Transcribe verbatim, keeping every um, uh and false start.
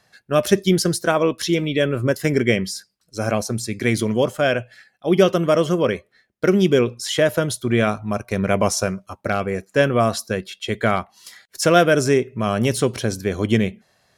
No a předtím jsem strávil příjemný den v Madfinger Games. Zahrál jsem si Greyzone Warfare a udělal tam dva rozhovory. První byl s šéfem studia Markem Rabasem a právě ten vás teď čeká. V celé verzi má něco přes dvě hodiny.